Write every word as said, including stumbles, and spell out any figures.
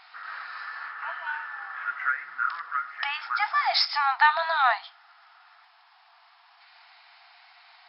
Ты издеваешься надо мной?